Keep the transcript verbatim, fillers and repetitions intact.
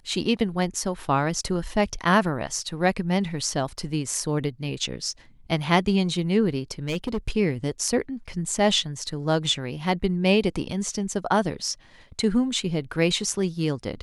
She even went so far as to affect avarice to recommend herself to these sordid natures, and had the ingenuity to make it appear that certain concessions to luxury had been made at the instance of others, to whom she had graciously yielded.